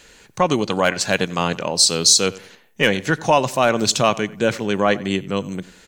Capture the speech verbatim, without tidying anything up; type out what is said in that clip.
probably what the writers had in mind also. So anyway, if you're qualified on this topic, definitely write me at Milton